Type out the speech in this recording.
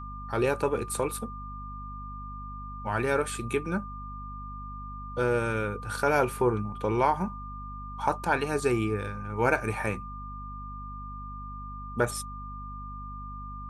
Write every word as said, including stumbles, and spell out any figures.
عليها طبقة صلصة وعليها رشة جبنة. آه، دخلها الفرن وطلعها، وحط عليها زي آه، ورق ريحان بس.